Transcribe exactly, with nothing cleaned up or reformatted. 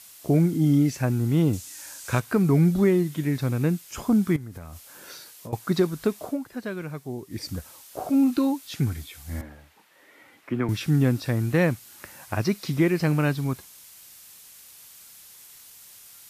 공이이사님이 가끔 농부의 일기를 전하는 촌부입니다. 엊그제부터 콩 타작을 하고 있습니다. 콩도 식물이죠. 예. 귀농 십 년 차인데 아직 기계를 장만하지 못